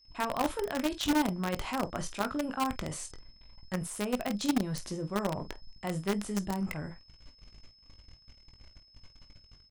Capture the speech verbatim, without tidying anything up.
How often a rich man might help a struggling artist and save a genius to the world, as did this banker.